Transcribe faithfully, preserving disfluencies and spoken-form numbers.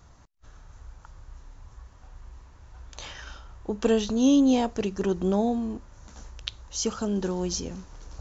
упражнения при грудном остеохондрозе